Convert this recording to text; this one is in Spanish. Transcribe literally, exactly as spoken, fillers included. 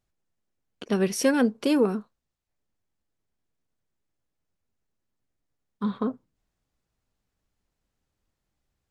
La versión antigua. Ajá.